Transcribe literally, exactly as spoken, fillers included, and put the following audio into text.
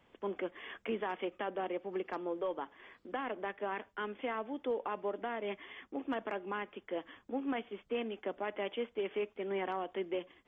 spun că criza a afectat doar Republica Moldova, dar dacă ar, am fi avut o abordare mult mai pragmatică, mult mai sistemică, poate aceste efecte nu erau atât de